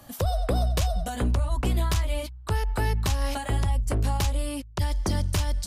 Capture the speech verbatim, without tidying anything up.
But I'm broken hearted, cry, cry, cry. But I like to party, touch, touch, touch.